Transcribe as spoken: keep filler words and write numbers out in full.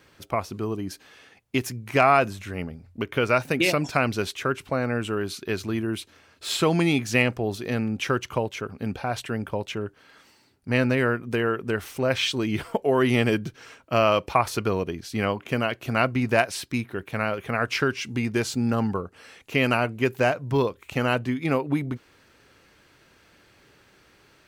possibilities. It's God's dreaming, because I think yes. sometimes as church planners or as, as leaders, so many examples in church culture, in pastoring culture, man, they are they're they're fleshly oriented uh, possibilities. You know, can I can I be that speaker? Can I can our church be this number? Can I get that book? Can I do? You know, we.